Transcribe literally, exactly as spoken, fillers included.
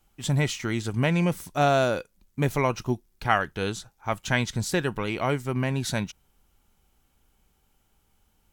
and histories of many myth- uh, mythological characters have changed considerably over many centuries.